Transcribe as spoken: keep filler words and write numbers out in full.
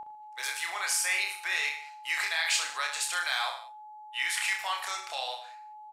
is if you want to save big, you can actually register now, use coupon code Paul,